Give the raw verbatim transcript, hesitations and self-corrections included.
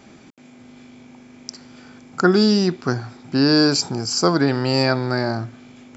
клипы песни современные